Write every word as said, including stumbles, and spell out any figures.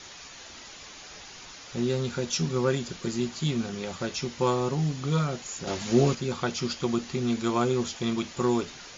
Я не хочу говорить о позитивном, я хочу поругаться. Вот я хочу, чтобы ты мне говорил что-нибудь против.